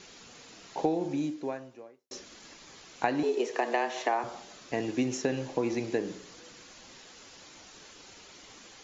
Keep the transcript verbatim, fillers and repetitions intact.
Koh Bee Tuan Joyce, Ali Iskandar Shah, and Vincent Hoisington.